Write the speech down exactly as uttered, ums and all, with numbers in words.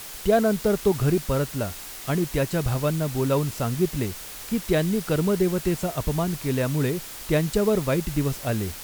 त्यानंतर तो घरी परतला आणि त्याच्या भावांना बोलावून सांगितले की त्यांनी कर्मदेवतेचा अपमान केल्यामुळे त्यांच्यावर वाईट दिवस आले.